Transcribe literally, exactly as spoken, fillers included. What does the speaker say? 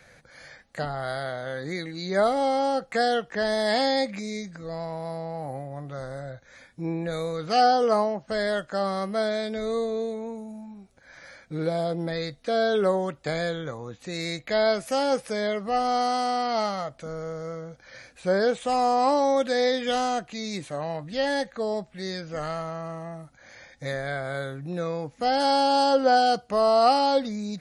car il y a quelqu'un qui gronde. Nous allons faire comme nous. Le maître de l'hôtel aussi que sa servante, ce sont des gens qui sont bien complaisants. Elle nous fait la politesse.